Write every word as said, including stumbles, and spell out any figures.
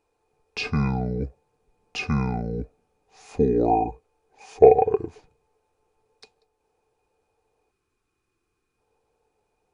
two, two, four, five.